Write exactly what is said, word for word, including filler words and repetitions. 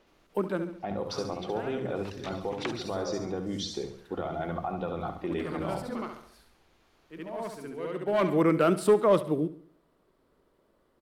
Und dann ein Observatorium errichtet man vorzugsweise in der Wüste oder an einem anderen abgelegenen Ort. In Austin, wo er geboren wurde, und dann zog er aus Beruf